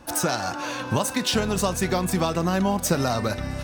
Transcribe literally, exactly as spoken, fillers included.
Was gibt Schöneres als die ganze Welt an einem Ort zu erleben?